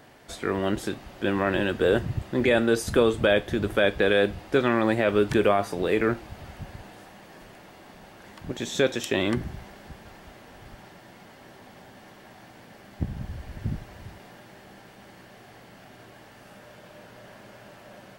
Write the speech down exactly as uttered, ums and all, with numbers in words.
Once it's been running a bit. Again, this goes back to the fact that it doesn't really have a good oscillator, which is such a shame.